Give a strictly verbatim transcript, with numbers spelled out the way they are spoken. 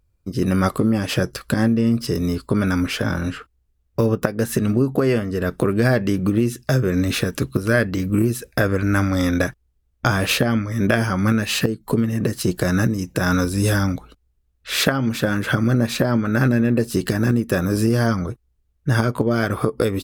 egi ni makumi ashatu kandi enkye ni ikumi na mushanju. Obutagasi niburikweyongyera kuruga aha degrees abiri n'eshatu kuza aha degrees abiri na mwenda aha shaaha mwenda hamwe na shaaha ikumi n'edakiika ana n'itaano z'ihangwe. Shaaha mushanju hamwe na shaaha munaana n'edakiika ana n'itaano z'ihangwe nihakuba hariho ebicu